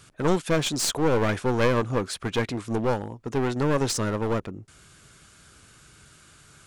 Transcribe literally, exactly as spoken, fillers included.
An old-fashioned squirrel rifle lay on hooks projecting from the wall, but there was no other sign of a weapon.